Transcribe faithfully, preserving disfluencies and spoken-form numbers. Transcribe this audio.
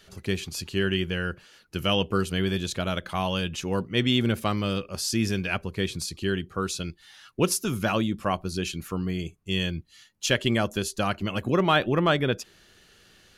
application security. They're developers. Maybe they just got out of college, or maybe even if I'm a, a seasoned application security person, what's the value proposition for me in checking out this document? Like, what am I, what am I going to